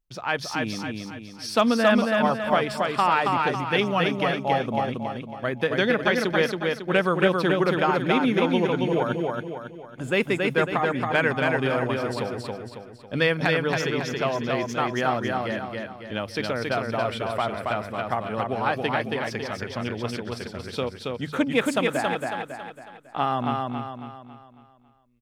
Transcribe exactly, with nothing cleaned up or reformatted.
I've, I've seen, I've seen some of them, some of them are priced high, high because they, they want to get all the money, money right? They're, they're going to price it with, with whatever realtor would have gotten, maybe even a little bit more, because they think that their property is better than all the other ones that sold. And they haven't had a real estate agent tell them that it's not reality again. You know, six hundred thousand dollars is five hundred thousand dollars property. Like, well, I think I think six hundred, so I'm going to list it with six hundred. So you could get some of that. Um.